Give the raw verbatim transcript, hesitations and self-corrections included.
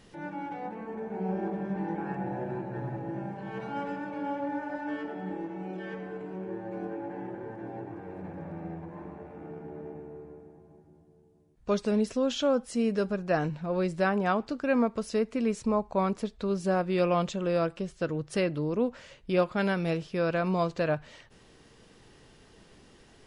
Poštovani slušaoci, dobar dan. Ovo izdanje Autograma posvetili smo koncertu za violončelo i orkestar u C-duru Johana Melchiora Moltera.